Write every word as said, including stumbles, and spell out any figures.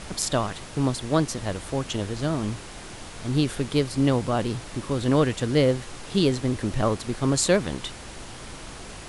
upstart who must once have had a fortune of his own. And he forgives nobody, because in order to live, he has been compelled to become a servant.